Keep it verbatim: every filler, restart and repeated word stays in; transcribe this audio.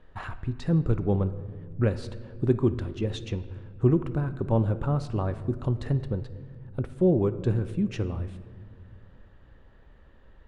a happy-tempered woman, blessed with a good digestion, who looked back upon her past life with contentment and forward to her future life.